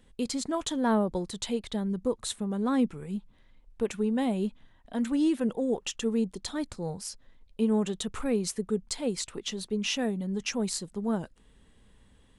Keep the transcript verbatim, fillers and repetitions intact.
It is not allowable to take down the books from a library, but we may, and we even ought to read the titles, in order to praise the good taste which has been shown in the choice of the work.